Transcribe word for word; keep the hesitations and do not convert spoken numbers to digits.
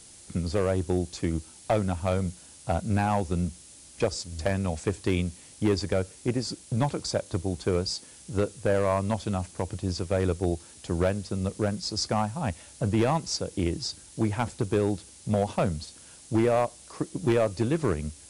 are able to own a home uh, now than just ten or fifteen years ago. It is not acceptable to us that there are not enough properties available to rent and that rents are sky high. And the answer is we have to build more homes. We are, we are delivering